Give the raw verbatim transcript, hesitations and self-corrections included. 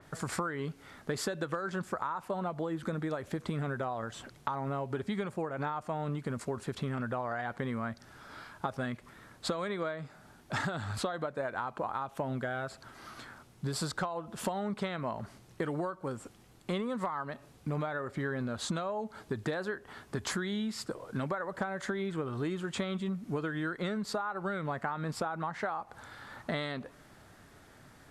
for free. They said the version for iPhone, I believe, is going to be like fifteen hundred dollars. I don't know, but if you can afford an iPhone, you can afford a fifteen hundred dollar app anyway, I think. So anyway, sorry about that, iPhone guys. This is called Phone Camo. It'll work with any environment, no matter if you're in the snow, the desert, the trees, no matter what kind of trees, whether the leaves are changing, whether you're inside a room like I'm inside my shop, and